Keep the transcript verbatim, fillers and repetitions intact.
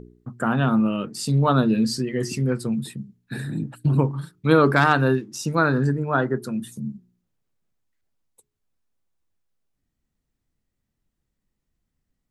感染了新冠的人是一个新的种群，然后没有感染的新冠的人是另外一个种群。